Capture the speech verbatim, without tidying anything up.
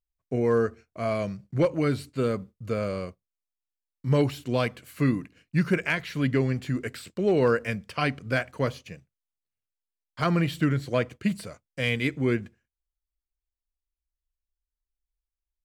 or um, what was the the most liked food. You could actually go into Explore and type that question. How many students liked pizza? And it would